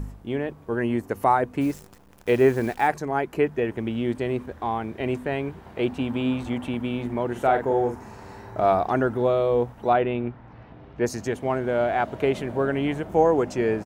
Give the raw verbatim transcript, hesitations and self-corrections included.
unit. We're going to use the five piece. It is an Axon-Lite kit that can be used any, on anything, A T Vs, U T Vs, motorcycles, uh, underglow, lighting. This is just one of the applications we're going to use it for, which is